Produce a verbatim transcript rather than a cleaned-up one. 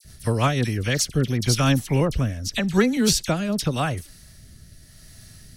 variety of expertly designed floor plans, and bring your style to life.